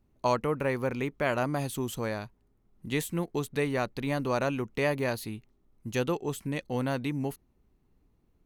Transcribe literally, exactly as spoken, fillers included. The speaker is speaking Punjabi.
ਆਟੋ ਡਰਾਈਵਰ ਲਈ ਭੈੜਾ ਮਹਿਸੂਸ ਹੋਇਆ ਜਿਸ ਨੂੰ ਉਸ ਦੇ ਯਾਤਰੀਆਂ ਦੁਆਰਾ ਲੁੱਟਿਆ ਗਿਆ ਸੀ ਜਦੋਂ ਉਸ ਨੇ ਉਨ੍ਹਾਂ ਦੀ ਮੁਫਤ